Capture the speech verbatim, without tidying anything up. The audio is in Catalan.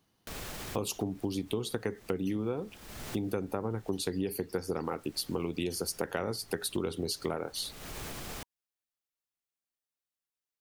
Els compositors d'aquest període intentaven aconseguir efectes dramàtics, melodies destacades i textures més clares.